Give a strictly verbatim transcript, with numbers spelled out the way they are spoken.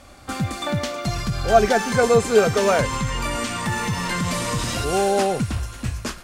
哇，你看地上都是了，各位。哦。